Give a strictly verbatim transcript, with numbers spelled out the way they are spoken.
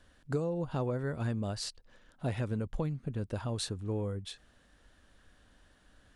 Go, however, I must. I have an appointment at the House of Lords.